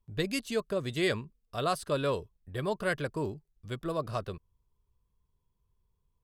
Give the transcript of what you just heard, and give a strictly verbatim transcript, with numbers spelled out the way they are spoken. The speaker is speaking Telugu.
బెగిచ్ యొక్క విజయం అలాస్కాలో డెమోక్రాట్లకు విప్లవఘాతం.